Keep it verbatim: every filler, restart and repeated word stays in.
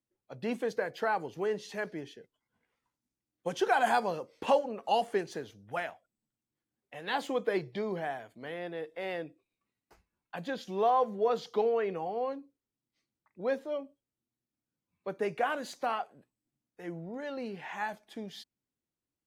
a defense that travels, wins championships. But you got to have a potent offense as well. And that's what they do have, man. And, and I just love what's going on with them. But they got to stop. They really have to